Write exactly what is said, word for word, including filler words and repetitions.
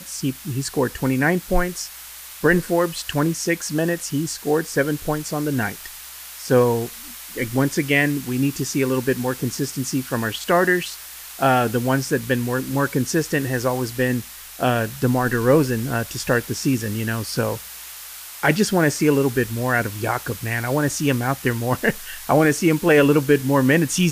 he, he scored twenty-nine points. Bryn Forbes, twenty-six minutes, he scored seven points on the night. So once again, we need to see a little bit more consistency from our starters. Uh, the ones that have been more more consistent has always been uh, DeMar DeRozan uh, to start the season, you know. So I just want to see a little bit more out of Jakob, man. I want to see him out there more. I want to see him play a little bit more minutes. He's